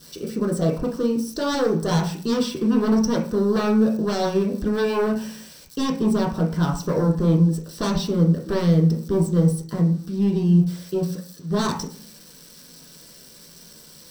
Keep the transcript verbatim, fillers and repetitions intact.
if you want to say it quickly, style dash ish, if you want to take the long way through. It is our podcast for all things fashion, brand, business, and beauty. If that